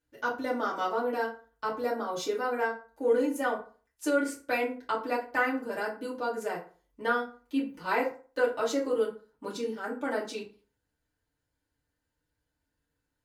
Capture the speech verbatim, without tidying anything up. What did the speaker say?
आपल्या मामा वांगडा, आपल्या मावशे वांगडा कोणूय जावं चड स्पेंड आपल्याक टायम घरांत दिवपाक जाय ना की भायर तर अशें करून म्हजी ल्हानपणाची